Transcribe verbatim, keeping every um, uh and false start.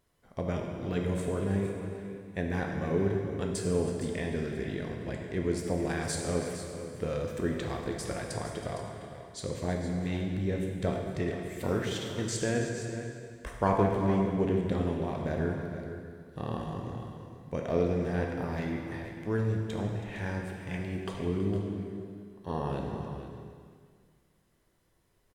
about Lego Fortnite and that mode until the end of the video. Like, it was the last of the three topics that I talked about. So if I maybe have done did it first instead, probably would have done a lot better. Um, but other than that, I really don't have any clue on